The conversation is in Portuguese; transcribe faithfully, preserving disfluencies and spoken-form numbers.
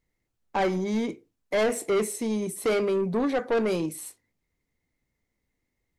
Aí, es- esse sêmen do japonês